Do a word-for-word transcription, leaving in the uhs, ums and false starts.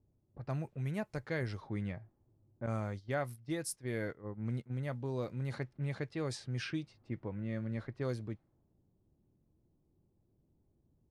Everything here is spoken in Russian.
Потому у меня такая же хуйня. А, я в детстве, э, мне, у меня было, мне, хот- мне хотелось смешить, типа, мне, мне хотелось быть